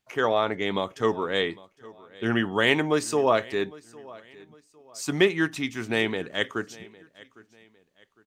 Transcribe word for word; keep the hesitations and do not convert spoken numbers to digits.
Carolina game October eighth. They're going to be randomly selected. Submit your teacher's name at Eckrich.